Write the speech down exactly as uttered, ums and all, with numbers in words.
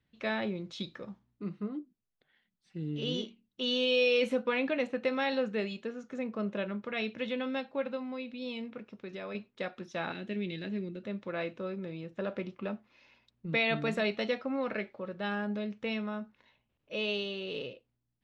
chica y un chico. Ujú, sí. Y, y se ponen con este tema de los deditos, esos que se encontraron por ahí, pero yo no me acuerdo muy bien porque pues ya voy, ya pues ya terminé la segunda temporada y todo y me vi hasta la película. Pero pues Ujú, ahorita ya como recordando el tema, eh,